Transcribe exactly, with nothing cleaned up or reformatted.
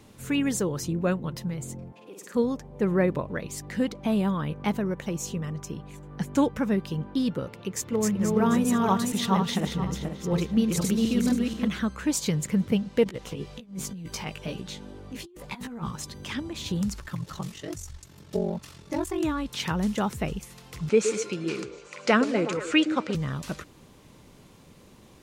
Free resource you won't want to miss. It's called The Robot Race. Could A I ever replace humanity? A thought-provoking ebook exploring the rise of artificial intelligence, what it means to be human, and how Christians can think biblically in this new tech age. If you've ever asked, can machines become conscious? Or does A I challenge our faith? This is for you. Download your free copy now at